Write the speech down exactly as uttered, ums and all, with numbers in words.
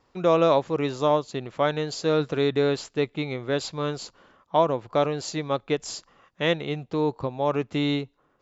Dollar often results in financial traders taking investments out of currency markets and into commodity